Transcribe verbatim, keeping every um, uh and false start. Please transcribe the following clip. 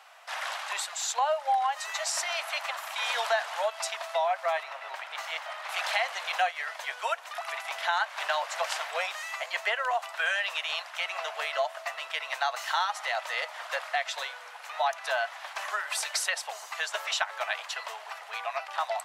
Do some slow winds and just see if you can feel that rod tip vibrating a little bit. If you, if you can, then you know you're, you're good, but if you can't, you know it's got some weed, and you're better off burning it in, getting the weed off, and then getting another cast out there that actually might uh, prove successful, because the fish aren't going to eat your lure with the weed on it. Come on.